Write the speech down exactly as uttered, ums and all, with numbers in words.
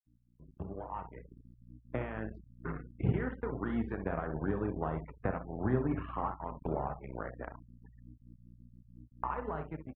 block it. And here's the reason that I really like, that I'm really hot on blogging right now. I like it